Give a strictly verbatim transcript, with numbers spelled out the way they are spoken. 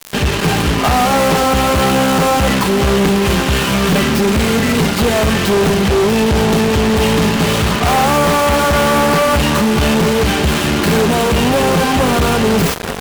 Aku berdiri jantungmu, aku kenal manis.